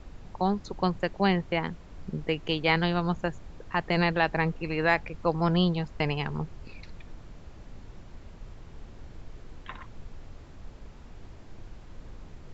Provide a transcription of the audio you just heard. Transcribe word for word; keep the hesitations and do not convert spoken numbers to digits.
con su consecuencia de que ya no íbamos a, a tener la tranquilidad que como niños teníamos.